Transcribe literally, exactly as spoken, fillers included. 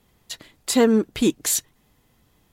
Tim Peaks.